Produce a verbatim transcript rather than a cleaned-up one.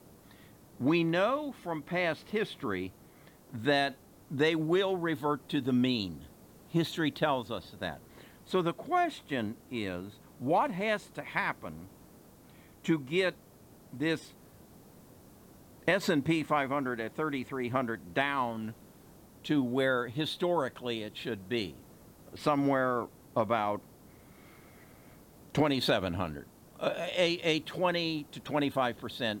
We know from past history that they will revert to the mean. History tells us that. So the question is, what has to happen to get this S and P five hundred at thirty-three hundred down to where historically it should be, somewhere about twenty-seven hundred, a, a twenty to twenty-five percent